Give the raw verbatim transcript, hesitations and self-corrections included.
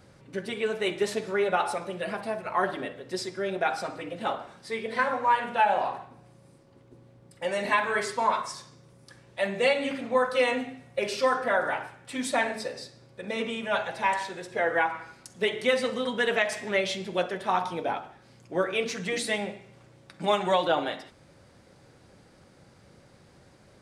In particular, if they disagree about something, they don't have to have an argument, but disagreeing about something can help. So you can have a line of dialogue, and then have a response. And then you can work in a short paragraph, two sentences, that may be even attached to this paragraph, that gives a little bit of explanation to what they're talking about. We're introducing one world element.